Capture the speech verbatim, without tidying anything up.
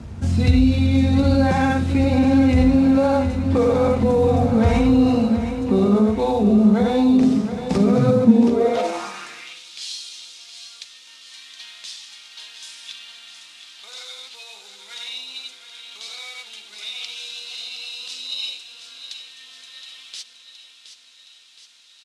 See you laughing in the purple rain, purple rain, purple rain.